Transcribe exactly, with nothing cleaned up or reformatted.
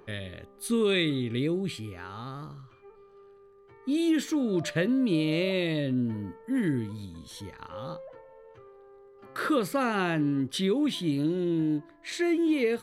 呃，醉流霞，一树沉眠日已斜。客散酒醒深夜